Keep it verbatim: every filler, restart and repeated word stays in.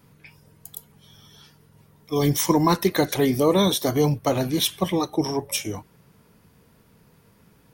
La informàtica traïdora esdevé un paradís per la corrupció.